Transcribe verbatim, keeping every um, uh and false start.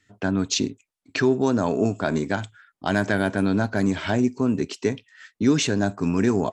った後、凶暴な狼があなた方の中に入り込んできて、容赦なく群れを